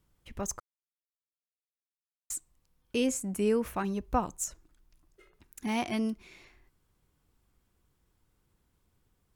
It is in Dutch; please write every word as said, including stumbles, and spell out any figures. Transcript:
Je pad is deel van je pad. Hè? En